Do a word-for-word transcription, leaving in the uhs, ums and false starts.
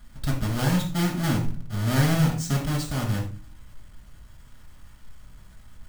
took the last great leap of marrying its simplest father.